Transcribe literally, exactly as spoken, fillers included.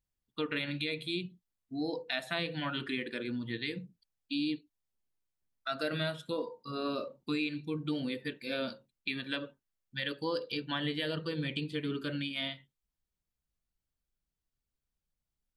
उसको ट्रेन किया कि वो ऐसा एक मॉडल क्रिएट करके मुझे दे कि अगर मैं उसको अ, कोई इनपुट दूं या फिर अ, कि मतलब मेरे को एक मान लीजिए अगर कोई मीटिंग शेड्यूल करनी है।